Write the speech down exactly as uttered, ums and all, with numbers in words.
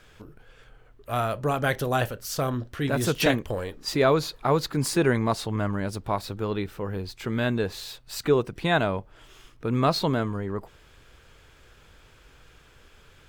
uh, brought back to life at some previous That's checkpoint. Thing. See, I was I was considering muscle memory as a possibility for his tremendous skill at the piano, but muscle memory requires